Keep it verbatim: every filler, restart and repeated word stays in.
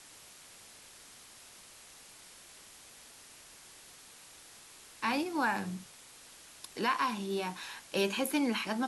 ايوه. لا هي هي تحس ان الحاجات ما